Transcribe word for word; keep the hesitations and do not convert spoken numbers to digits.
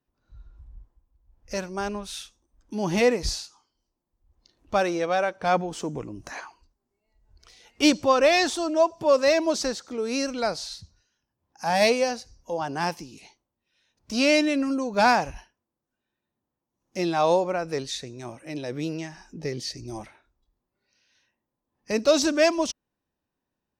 hermanos, mujeres, para llevar a cabo su voluntad. Y por eso no podemos excluirlas a ellas o a nadie. Tienen un lugar en la obra del Señor, en la viña del Señor. Entonces vemos